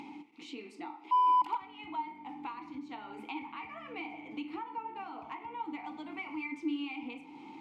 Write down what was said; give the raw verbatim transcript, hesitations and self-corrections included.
shoes, no. Kanye West of fashion shows, and I gotta admit, they kind of gotta go. I don't know, they're a little bit weird to me. His